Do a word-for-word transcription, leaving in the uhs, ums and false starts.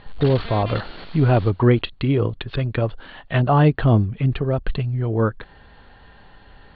Poor father, you have a great deal to think of, and I come interrupting your work.